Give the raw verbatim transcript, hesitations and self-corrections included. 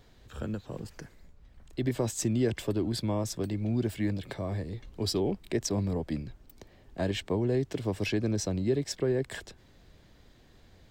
behalten. Ich bin fasziniert von den Ausmaßen, die die Mauern früher hatten. Und so geht es auch um Robin. Er ist Bauleiter von verschiedenen Sanierungsprojekten